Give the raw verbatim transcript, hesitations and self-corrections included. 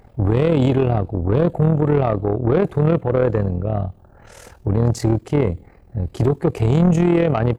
왜 일을 하고 왜 공부를 하고 왜 돈을 벌어야 되는가? 우리는 지극히 기독교 개인주의에 많이